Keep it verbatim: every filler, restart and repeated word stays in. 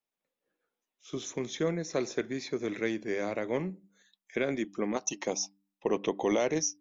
Sus funciones al servicio del rey de Aragón eran diplomáticas, protocolares